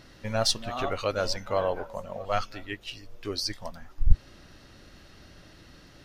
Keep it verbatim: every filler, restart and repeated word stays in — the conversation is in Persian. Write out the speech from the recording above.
نسوخته که بخواد از این کارا بکنه، اون وقت دیگه کی دزدی کنه.